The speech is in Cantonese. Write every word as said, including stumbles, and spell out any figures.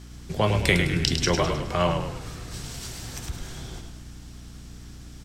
軍警唔見咗個銀包